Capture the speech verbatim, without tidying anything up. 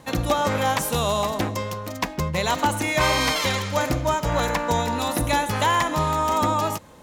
Tu abrazo de la pasión que cuerpo a cuerpo nos gastamos.